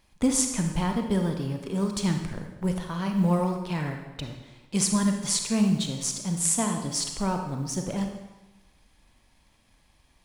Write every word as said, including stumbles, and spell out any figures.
This compatibility of ill temper with high moral character is one of the strangest and saddest problems of ethics.